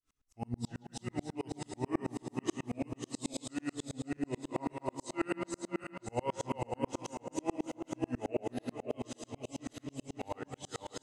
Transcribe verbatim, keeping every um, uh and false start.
von siebzehn oder zwölf bis neunzehn was da was die heute aus